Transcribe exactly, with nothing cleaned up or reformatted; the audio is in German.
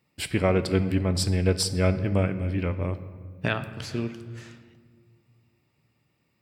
Spirale drin, wie man es in den letzten Jahren immer, immer wieder war. Ja, absolut.